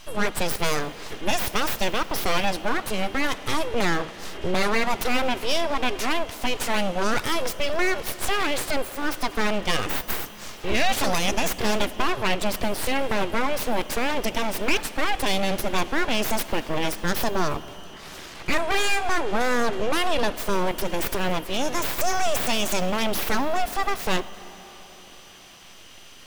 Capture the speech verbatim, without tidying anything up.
Wantersville. This festive episode is brought to you by Eggnog. No other time of year would a drink featuring raw eggs be loved so and fostered on guests. Usually, this kind of beverage is consumed by those who are trying to get as much protein into their bodies as quickly as possible. Around the world, many look forward to this time of year, the silly season, named solely for the fact